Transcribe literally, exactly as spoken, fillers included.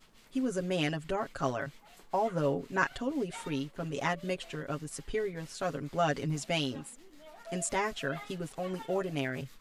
He was a man of dark color, although not totally free from the admixture of the superior southern blood in his veins. In stature, he was only ordinary,